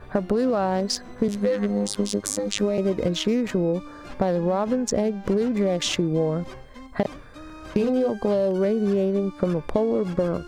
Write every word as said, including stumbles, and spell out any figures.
Her blue eyes, whose vividness was accentuated as usual by the robin's egg blue dress she wore, had a genial glow radiating from a polar burn.